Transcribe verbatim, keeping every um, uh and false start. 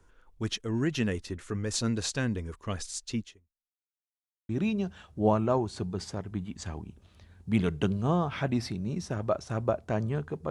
which originated from misunderstanding of Christ's teaching. Dirinya walau sebesar biji sawi. Bila dengar hadis ini, sahabat-sahabat tanya kepada